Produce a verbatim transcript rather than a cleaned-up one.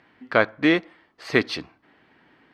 Dikkatli seçin.